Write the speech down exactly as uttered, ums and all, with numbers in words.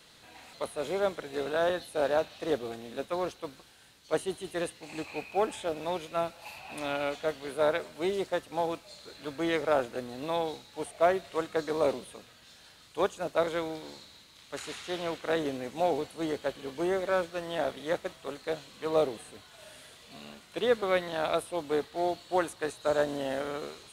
Пассажирам предъявляется ряд требований. Для того, чтобы посетить Республику Польша, нужно как бы выехать могут любые граждане, но пускай только белорусов. Точно так же у посещения Украины могут выехать любые граждане, а въехать только белорусы. Требования особые по польской стороне